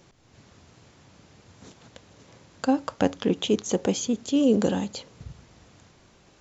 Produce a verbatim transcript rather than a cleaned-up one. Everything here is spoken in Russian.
как подключиться по сети играть